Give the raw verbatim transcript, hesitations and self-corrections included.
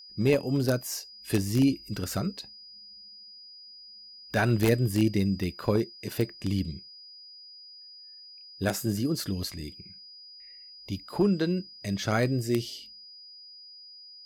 mehr Umsatz für Sie interessant? Dann werden Sie den Decoy-Effekt lieben. Lassen Sie uns loslegen. Die Kunden entscheiden sich